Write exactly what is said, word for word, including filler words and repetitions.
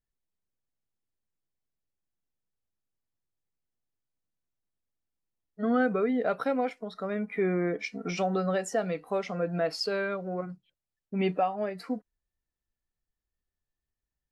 Ouais, bah oui. Après, moi, je pense quand même que je- j'en donnerais, tu sais, à mes proches, en mode ma sœur ou, ou mes parents et tout.